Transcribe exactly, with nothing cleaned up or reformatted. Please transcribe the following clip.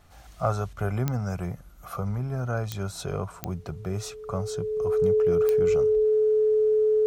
As a preliminary, familiarize yourself with the basic concept of nuclear fusion.